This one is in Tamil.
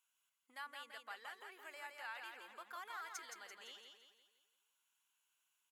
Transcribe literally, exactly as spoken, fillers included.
நாம இந்த பல்லாங்குழி விளையாட்டு ஆடி ரொம்ப காலம் ஆச்சுல்ல மருதி.